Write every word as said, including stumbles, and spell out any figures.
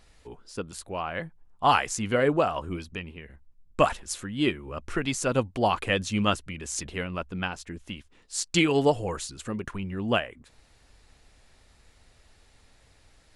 said the squire. "I see very well who has been here. But as for you, a pretty set of blockheads you must be to sit here and let the master thief steal the horses from between your legs."